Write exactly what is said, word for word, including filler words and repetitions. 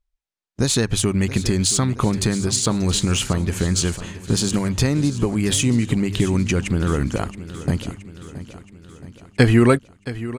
This episode may contain some content that some listeners find offensive. This is not intended, but we assume you can make your own judgment around that. Thank you. If you would like, if you